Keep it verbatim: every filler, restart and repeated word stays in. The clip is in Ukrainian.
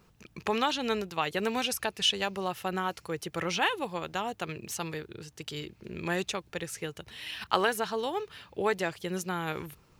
Помножено на два. Я не можу сказати, що я була фанаткою типу рожевого, да, там саме такий маячок Піріс Хілтон. Але загалом одяг, я не знаю,